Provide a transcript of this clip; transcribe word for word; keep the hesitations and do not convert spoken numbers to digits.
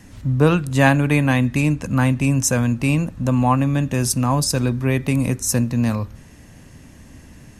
Built January nineteenth, nineteen seventeen, the monument is now celebrating its centennial.